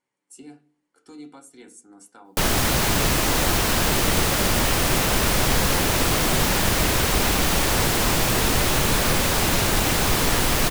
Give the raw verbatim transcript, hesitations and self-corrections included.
Те, кто непосредственно стал...